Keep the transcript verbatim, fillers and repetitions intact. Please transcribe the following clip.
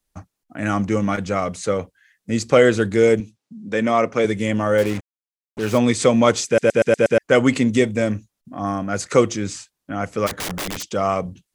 and I'm doing my job. So these players are good. They know how to play the game already. There's only so much that that, that, that we can give them um, as coaches. And I feel like our biggest job